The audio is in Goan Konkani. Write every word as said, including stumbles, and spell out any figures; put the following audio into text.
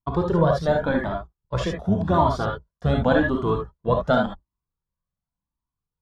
प्रमाणपत्र वाचल्यार कळटा अशे खूब गांव आसात थंय बरे दोतोर वखदां ना।